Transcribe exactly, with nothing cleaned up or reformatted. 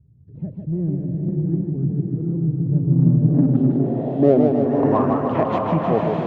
Catch men, three words that literally together means catch. Men want to catch people.